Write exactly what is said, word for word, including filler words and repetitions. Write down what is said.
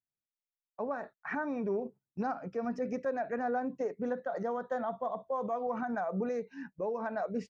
Awak hang tu nak ke macam kita nak kena lantik pi letak jawatan apa-apa baru hang nak boleh baru hang nak habis